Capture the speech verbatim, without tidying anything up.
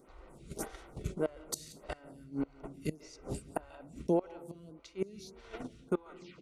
that um, is a board of volunteers who are